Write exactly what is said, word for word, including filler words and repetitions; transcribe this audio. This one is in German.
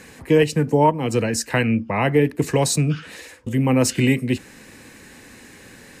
gerechnet worden. Also da ist kein Bargeld geflossen, wie man das gelegentlich